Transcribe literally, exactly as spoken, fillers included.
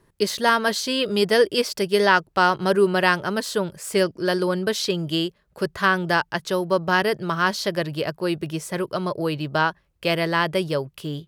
ꯏꯁꯂꯥꯝ ꯑꯁꯤ ꯃꯤꯗꯜ ꯏꯁꯇꯒꯤ ꯂꯥꯛꯄ ꯃꯔꯨ ꯃꯔꯥꯡ ꯑꯃꯁꯨꯡ ꯁꯤꯜꯛ ꯂꯂꯣꯟꯕꯁꯤꯡꯒꯤ ꯈꯨꯠꯊꯥꯡꯗ ꯑꯆꯧꯕ ꯚꯥꯔꯠ ꯃꯍꯥꯁꯥꯒꯔꯒꯤ ꯑꯀꯣꯏꯕꯒꯤ ꯁꯔꯨꯛ ꯑꯃ ꯑꯣꯏꯔꯤꯕ ꯀꯦꯔꯥꯂꯥꯗ ꯌꯧꯈꯤ꯫